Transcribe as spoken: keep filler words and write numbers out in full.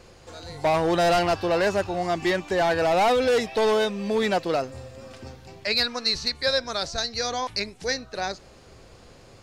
Bajo una gran naturaleza, con un ambiente agradable y todo es muy natural. En el municipio de Morazán Lloro encuentras